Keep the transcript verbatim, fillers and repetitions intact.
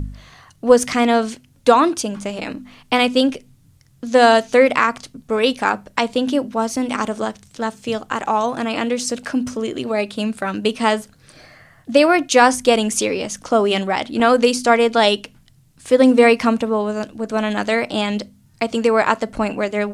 was kind of daunting to him. And I think the third act breakup, I think it wasn't out of left, left field at all, and I understood completely where it came from, because they were just getting serious, Chloe and Red. You know, they started, like, feeling very comfortable with with one another, and I think they were at the point where they